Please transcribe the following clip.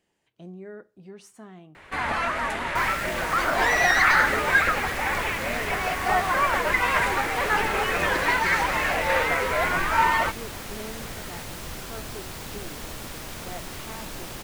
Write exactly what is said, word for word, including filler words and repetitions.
And you're, you're saying,